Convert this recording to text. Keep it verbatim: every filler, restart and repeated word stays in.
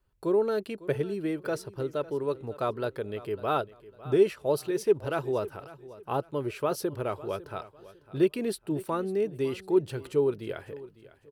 Corona की पहली wave का सफलतापूर्वक मुकाबला करने के बाद देश हौसले से भरा हुआ था, आत्मविश्वास से भरा हुआ था, लेकिन इस तूफान ने देश को झकझोर दिया है।